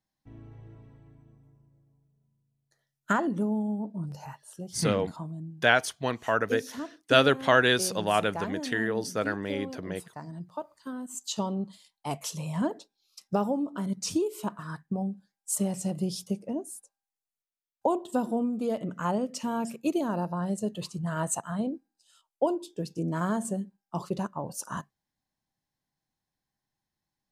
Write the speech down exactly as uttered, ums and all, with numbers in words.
Hallo und herzlich So willkommen. that's one part of it. Ich habe The other dir part is a im lot of the materials vergangenen that are made Video, to im make vergangenen Podcast schon erklärt, warum eine tiefe Atmung sehr, sehr wichtig ist und warum wir im Alltag idealerweise durch die Nase ein und durch die Nase auch wieder ausatmen.